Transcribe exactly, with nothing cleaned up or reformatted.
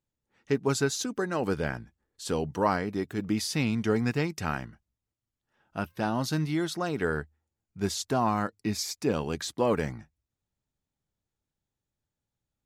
It was a supernova then, so bright it could be seen during the daytime. A thousand years later, the star is still exploding.